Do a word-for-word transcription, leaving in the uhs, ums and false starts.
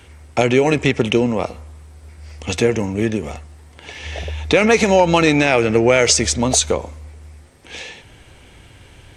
are the only people doing well, because they're doing really well. They're making more money now than they were six months ago.